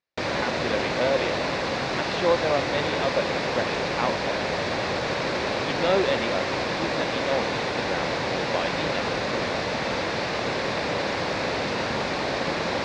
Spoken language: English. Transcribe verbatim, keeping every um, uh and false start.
vocabulary earlier. I'm sure there are many other expressions out there. If you know any others, please let me know on Instagram or by email.